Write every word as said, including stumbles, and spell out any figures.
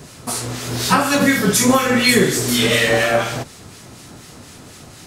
I've lived here for two hundred years. Yeah.